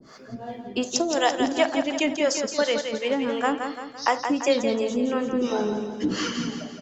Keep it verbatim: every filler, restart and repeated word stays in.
itora iryo ari ryo ryose ukoresha ibiranga atigereranyije n'undi muntu.